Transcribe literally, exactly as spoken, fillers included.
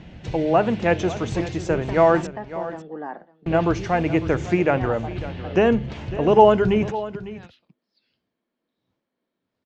eleven catches for sixty-seven yards. Numbers trying to get their feet under him. Then a little underneath.